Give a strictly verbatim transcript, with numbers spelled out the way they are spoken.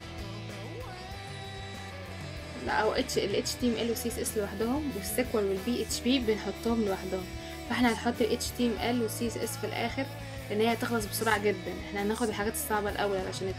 لا او اتش ال اتش تي ام ال والسي اس اس لوحدهم، والسيكوال والبي اتش بي بنحطهم لوحدهم. فاحنا هنحط ال اتش تي ام ال والسي اس اس في الاخر لان هي هتخلص بسرعه جدا. احنا هناخد الحاجات الصعبه الاول علشان